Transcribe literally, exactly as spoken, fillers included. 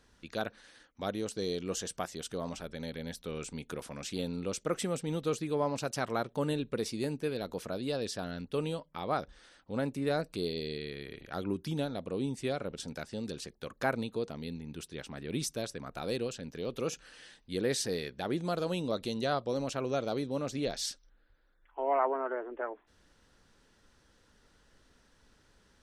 dedicar varios de los espacios que vamos a tener en estos micrófonos. Y en los próximos minutos, digo, vamos a charlar con el presidente de la Cofradía de San Antonio Abad, una entidad que aglutina en la provincia representación del sector cárnico, también de industrias mayoristas, de mataderos, entre otros. Y él es eh, David Mardomingo, a quien ya podemos saludar. David, buenos días. Hola, buenos días, Santiago.